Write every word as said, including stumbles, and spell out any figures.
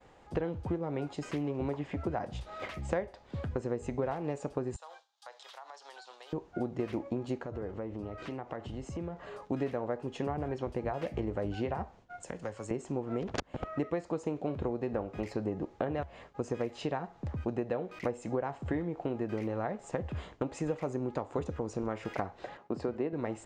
tranquilamente, sem nenhuma dificuldade, certo? Você vai segurar nessa posição, vai quebrar mais ou menos no meio, o dedo indicador vai vir aqui na parte de cima, o dedão vai continuar na mesma pegada, ele vai girar, certo? Vai fazer esse movimento. Depois que você encontrou o dedão com o seu dedo anelar, você vai tirar o dedão, vai segurar firme com o dedo anelar, certo? Não precisa fazer muita força para você não machucar o seu dedo, mas